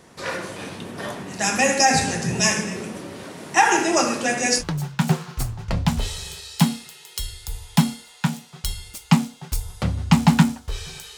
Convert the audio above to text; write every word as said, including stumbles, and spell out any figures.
In America, it's twenty-nine. Everything was the twentieth.